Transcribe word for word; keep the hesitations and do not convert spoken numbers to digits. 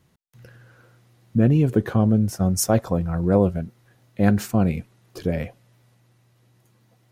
Many of the comments on cycling are relevant, and funny, today.